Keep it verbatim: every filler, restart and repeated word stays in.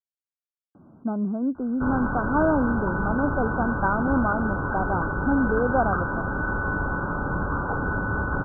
ನನ್ನ ಹೆಂಡತಿ ನನ್ನ ಸಹಾಯ ಇಲ್ಲದೆ ಮನೆ ಕೆಲಸ ತಾನೇ ಮಾಡಿ ಮುಗಿಸ್ದಾಗ ನಂಗೆ ಬೇಜಾರಾಗುತ್ತೆ.